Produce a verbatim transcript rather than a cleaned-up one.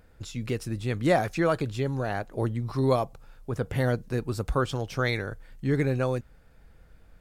So you get to the gym. Yeah, if you're like a gym rat or you grew up with a parent that was a personal trainer, you're going to know it.